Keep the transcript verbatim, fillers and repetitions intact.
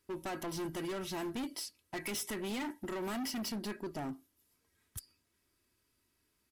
desenvolupat als anteriors àmbits, aquesta via roman sense executar.